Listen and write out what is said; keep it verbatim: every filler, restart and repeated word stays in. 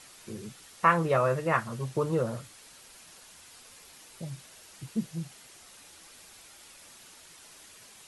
อืมข้างเดียวอะไรสักอย่างมันคุ้นๆอยู่นะ